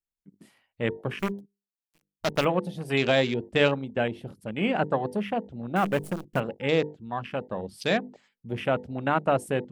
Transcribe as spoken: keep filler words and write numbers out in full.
פשוט אתה לא רוצה שזה ייראה יותר מדי שחצני, אתה רוצה שהתמונה בעצם תראה את מה שאתה עושה, ושהתמונה תעשה את